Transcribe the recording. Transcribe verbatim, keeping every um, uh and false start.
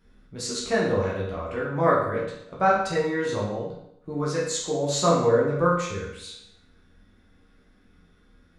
Missus Kendall had a daughter, Margaret, about ten years old, who was at school somewhere in the Berkshires.